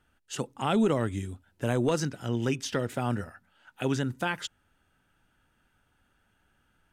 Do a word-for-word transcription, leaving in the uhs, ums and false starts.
So I would argue that I wasn't a late start founder. I was in fact